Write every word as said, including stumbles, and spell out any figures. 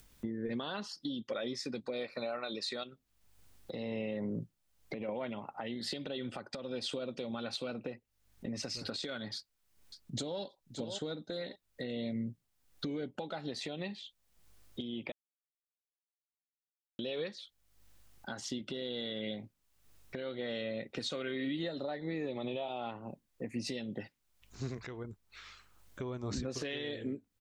y demás, y por ahí se te puede generar una lesión. Eh, pero bueno, hay, siempre hay un factor de suerte o mala suerte en esas situaciones. Yo, por Yo, suerte, eh, tuve pocas lesiones y leves, así que creo que, que sobreviví al rugby de manera eficiente. Qué bueno, qué bueno. Sí, no sé, porque...